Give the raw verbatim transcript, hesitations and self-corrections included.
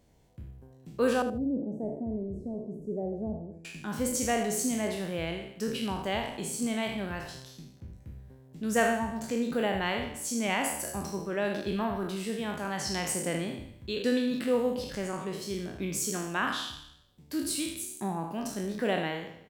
Aujourd'hui, nous consacrons une émission au Festival Jean Rouch, un festival de cinéma du réel, documentaire et cinéma ethnographique. Nous avons rencontré Nicolas Mal, cinéaste, anthropologue et membre du jury international cette année, et Dominique Leroux qui présente le film Une si longue marche. Tout de suite, on rencontre Nicolas Mal.